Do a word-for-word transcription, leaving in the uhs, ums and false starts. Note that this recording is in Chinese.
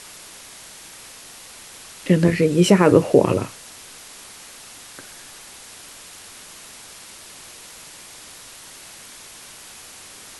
真的是一下子火了。